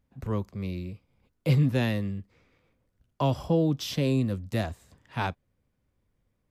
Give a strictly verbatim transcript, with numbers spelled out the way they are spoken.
broke me. And then a whole chain of death happened.